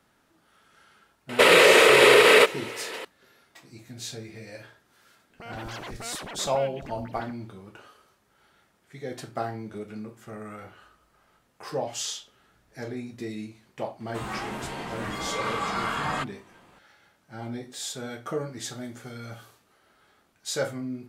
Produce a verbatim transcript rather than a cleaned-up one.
Now this uh, kit that you can see here, uh, it's sold on Banggood. If you go to Banggood and look for a cross L E D dot matrix, then search, you'll find it. And it's uh, currently selling for seven